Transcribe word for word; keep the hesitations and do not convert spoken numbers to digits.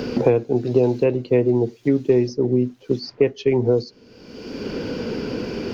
pad and began dedicating a few days a week to sketching her